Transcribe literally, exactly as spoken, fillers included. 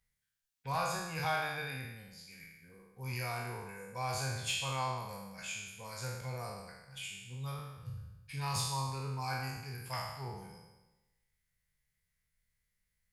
Bazen ihalelere girmemiz gerekiyor. O ihale oluyor. Bazen hiç para almadan başlıyoruz. Bazen para alarak başlıyoruz. Bunların finansmanları, maliyetleri farklı oluyor.